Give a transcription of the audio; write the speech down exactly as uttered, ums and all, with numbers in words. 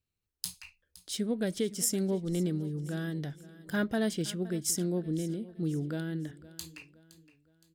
Kibuga ki ekisinga obunene mu Uganda? Kampala kye kibuga ekisinga obunene mu Uganda.